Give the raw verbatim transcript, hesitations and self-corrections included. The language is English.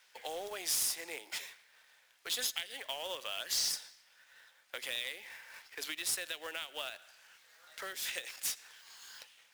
always sinning, which is, I think, all of us, okay? Because we just said that we're not what? Perfect.